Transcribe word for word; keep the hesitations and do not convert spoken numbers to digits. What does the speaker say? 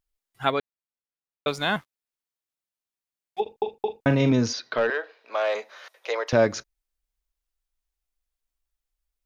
How about those now? My name is Carter. My gamer tag's